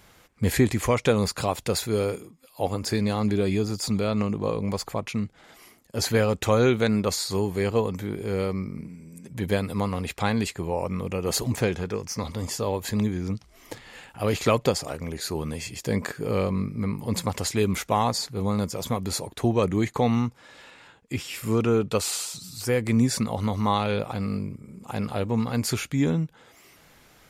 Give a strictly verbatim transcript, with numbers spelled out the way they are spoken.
Mir fehlt die Vorstellungskraft, dass wir auch in zehn Jahren wieder hier sitzen werden und über irgendwas quatschen. Es wäre toll, wenn das so wäre und wir, ähm, wir wären immer noch nicht peinlich geworden oder das Umfeld hätte uns noch nicht darauf hingewiesen. Aber ich glaube das eigentlich so nicht. Ich denke, ähm, uns macht das Leben Spaß. Wir wollen jetzt erstmal bis Oktober durchkommen. Ich würde das sehr genießen, auch nochmal ein, ein Album einzuspielen.